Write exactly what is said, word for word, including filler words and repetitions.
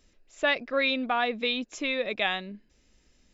Set green by v two again.